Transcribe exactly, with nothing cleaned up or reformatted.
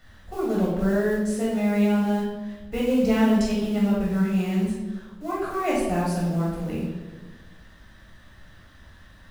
Poor little bird, said Mariana, bending down and taking him up in her hands. Why criest thou so mournfully?